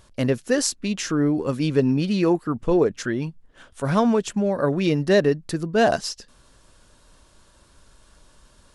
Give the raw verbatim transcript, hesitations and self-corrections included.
And if this be true of even mediocre poetry, for how much more are we indebted to the best?